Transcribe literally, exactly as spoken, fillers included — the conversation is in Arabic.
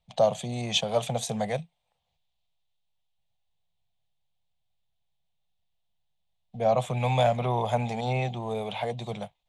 بتعرفيه شغال في نفس المجال؟ بيعرفوا ان هم يعملوا هاند ميد والحاجات دي كلها؟